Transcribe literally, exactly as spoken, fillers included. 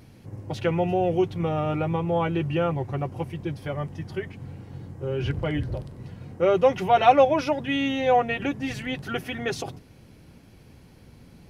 Parce qu'à un moment en route, ma, la maman allait bien, donc on a profité de faire un petit truc. Euh, j'ai pas eu le temps. Euh, donc voilà, alors aujourd'hui, on est le dix-huit, le film est sorti.